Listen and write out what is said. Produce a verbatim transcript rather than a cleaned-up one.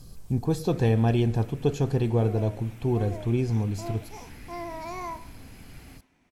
In questo tema rientra tutto ciò che riguarda la cultura, il turismo, l'istruzione.